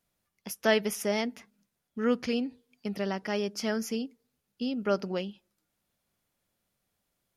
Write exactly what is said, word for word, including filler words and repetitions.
Stuyvesant, Brooklyn, entre la calle Chauncey y Broadway.